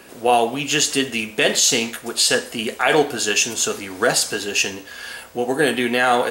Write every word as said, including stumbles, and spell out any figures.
While we just did the bench sync, which set the idle position, so the rest position, what we're going to do now